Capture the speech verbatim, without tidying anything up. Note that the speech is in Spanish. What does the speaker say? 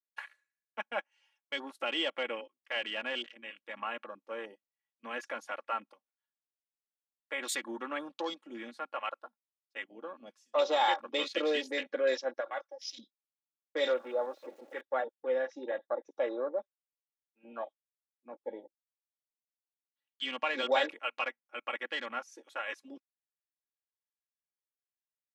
Me gustaría, pero caería en el, en el tema de pronto de no descansar tanto. Pero seguro no hay un todo incluido en Santa Marta. Seguro no existe. O sea, dentro de, dentro de Santa Marta sí. Pero digamos que tú te puedas ir al Parque Tayrona, no, no creo. Y uno para ir Igual, al, parque, al, parque, al Parque Tayrona, o sea, es muy...